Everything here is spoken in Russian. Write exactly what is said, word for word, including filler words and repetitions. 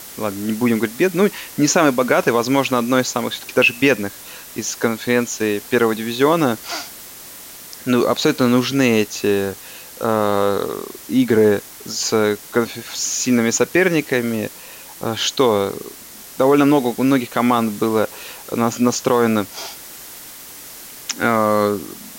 ладно, не будем говорить бедный, ну, не самый богатый, возможно, одной из самых все-таки даже бедных из конференции первого дивизиона. Ну, абсолютно нужны эти э, игры с, с сильными соперниками, э, что довольно много, у многих команд было настроено э,